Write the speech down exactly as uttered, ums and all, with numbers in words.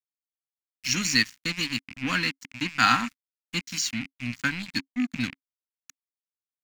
Joseph Frédéric Moillet Desbarres est issu d'une famille de huguenots.